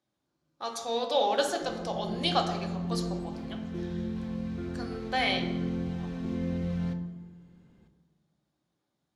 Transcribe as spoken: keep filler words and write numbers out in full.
아, 저도 어렸을 때부터 언니가 되게 갖고 싶었거든요. 근데